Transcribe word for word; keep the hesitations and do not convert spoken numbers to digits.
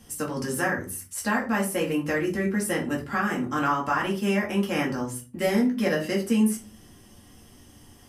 Desserts. Start by saving thirty-three percent with Prime on all body care and candles. Then get a fifteen